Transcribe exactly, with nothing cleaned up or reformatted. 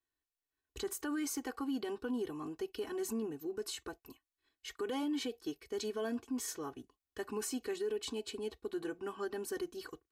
Představuji si takový den plný romantiky a nezní mi vůbec špatně. Škoda jen, že ti, kteří Valentín slaví, tak musí každoročně činit pod drobnohledem zarytých odpůrců.